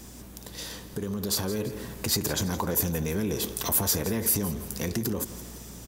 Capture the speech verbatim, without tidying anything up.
Pero hemos de saber que si tras una corrección de niveles o fase de reacción el título